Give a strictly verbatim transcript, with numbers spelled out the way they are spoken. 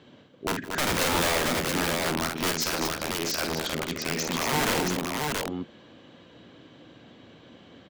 úgy körülbelül elmondani, hogy kétszáz-kétszáznyolcvan részt ma három